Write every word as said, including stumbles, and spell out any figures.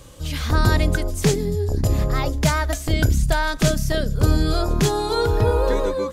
Your heart into two. I got the superstar glow, so ooh.